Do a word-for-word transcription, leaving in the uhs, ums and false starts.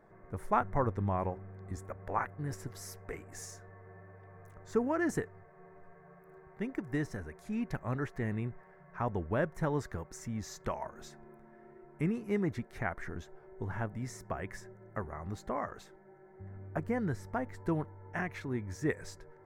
The flat part of the model is the blackness of space. So what is it? Think of this as a key to understanding how the Webb telescope sees stars. Any image it captures will have these spikes around the stars. Again, the spikes don't actually exist.